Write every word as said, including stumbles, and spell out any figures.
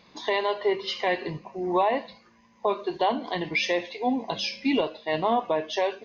Trainertätigkeit in Kuwait folgte dann eine Beschäftigung als Spielertrainer bei Charlton